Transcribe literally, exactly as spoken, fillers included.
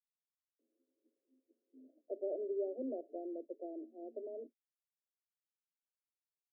Etwa um die Jahrhundertwende begann Hagemann